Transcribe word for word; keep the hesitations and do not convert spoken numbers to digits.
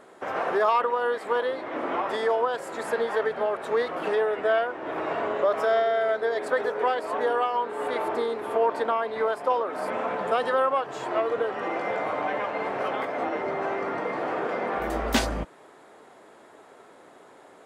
The hardware is ready. The O S just needs a bit more tweak here and there. But uh, the expected price to be around fifteen forty-nine U S dollars. Thank you very much. Have a good day.